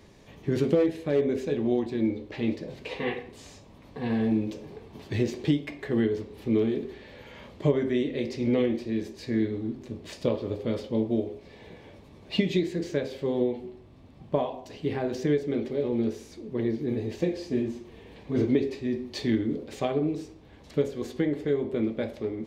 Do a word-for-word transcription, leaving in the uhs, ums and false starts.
He was a very famous Edwardian painter of cats, and his peak career was from the, probably the eighteen nineties to the start of the First World War. Hugely successful, but he had a serious mental illness when he was in his sixties, was admitted to asylums, first of all Springfield, then the Bethlehem